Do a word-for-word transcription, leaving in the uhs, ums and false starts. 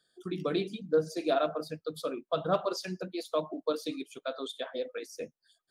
थोड़ी बड़ी थी, दस से ग्यारह परसेंट तक, सॉरी पंद्रह परसेंट तक ये स्टॉक ऊपर से गिर चुका था उसके हायर प्राइस से।